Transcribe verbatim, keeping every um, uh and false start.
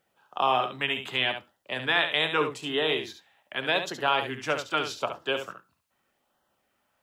uh, mini camp and that and O T As, and that's a guy who just does stuff different.